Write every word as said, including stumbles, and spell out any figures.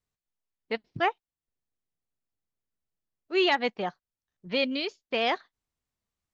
C'est vrai? Oui, il y avait Terre. Vénus, Terre.